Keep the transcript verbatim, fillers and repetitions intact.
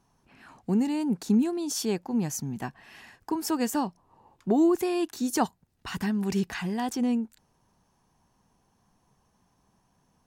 오늘은 김효민 씨의 꿈이었습니다. 꿈속에서 모세의 기적, 바닷물이 갈라지는